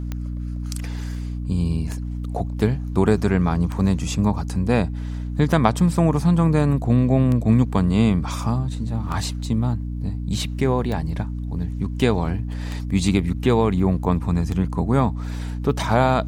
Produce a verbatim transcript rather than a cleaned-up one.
이 곡들, 노래들을 많이 보내주신 것 같은데 일단 맞춤송으로 선정된 공공공육 번님 아 진짜 아쉽지만 네, 이십 개월이 아니라 오늘 육 개월 뮤직앱 육 개월 이용권 보내드릴 거고요. 또 다,